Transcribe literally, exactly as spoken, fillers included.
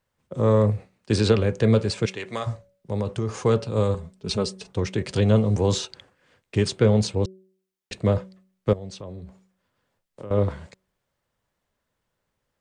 Äh, das ist ein Leitthema, das versteht man, wenn man durchfährt. Äh, das heißt, da steckt drinnen, um was geht es bei uns, was möchte man bei uns am äh,